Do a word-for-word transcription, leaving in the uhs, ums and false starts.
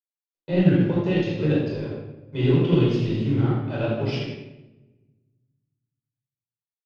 Elle le protège des prédateurs, mais autorise les humains à l'approcher.